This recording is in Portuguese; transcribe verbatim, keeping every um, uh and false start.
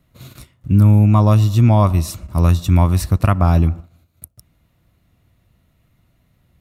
numa loja de imóveis, a loja de imóveis que eu trabalho.